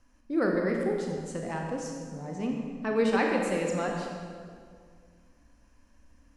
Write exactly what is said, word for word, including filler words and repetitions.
You are very fortunate, said Athos, rising. I wish I could say as much.